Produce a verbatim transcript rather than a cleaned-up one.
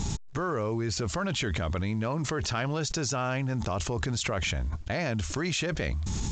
Burrow is a furniture company known for timeless design and thoughtful construction, and free shipping.